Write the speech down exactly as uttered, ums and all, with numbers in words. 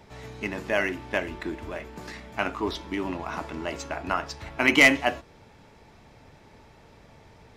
in a very, very good way. And of course, we all know what happened later that night. And again, at